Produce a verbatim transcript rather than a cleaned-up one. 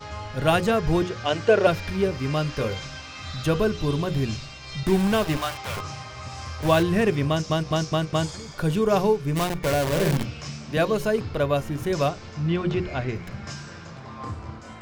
राजा भोज आंतरराष्ट्रीय विमानतळ, जबलपूरमधील डुमना विमानतळ, ग्वाल्हेर विमानतळ, खजुराहो विमानतळावरही व्यावसायिक प्रवासी सेवा नियोजित आहेत.